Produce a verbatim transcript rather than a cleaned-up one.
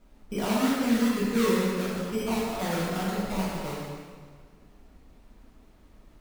The only thing we can do is to keep that